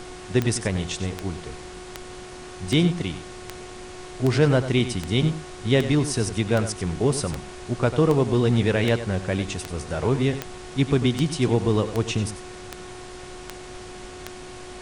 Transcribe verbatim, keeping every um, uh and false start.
до бесконечной ульты. День три. Уже на третий день я бился с гигантским боссом, у которого было невероятное количество здоровья, и победить его было очень